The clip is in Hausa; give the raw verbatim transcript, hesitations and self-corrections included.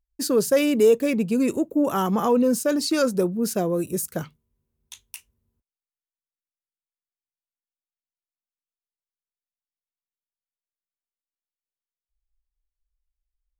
sosai da ya kai digiri uku a ma'aunin Celsius da busawar iska.